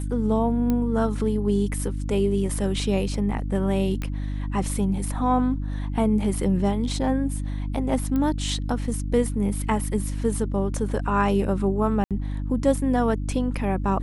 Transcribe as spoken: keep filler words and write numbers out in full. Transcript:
long, lovely weeks of daily association at the lake. I've seen his home and his inventions, and as much of his business as is visible to the eye of a woman who doesn't know a tinker about